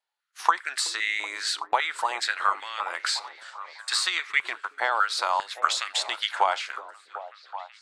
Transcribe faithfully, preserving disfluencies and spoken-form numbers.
frequencies, wavelengths, and harmonics to see if we can prepare ourselves for some sneaky question.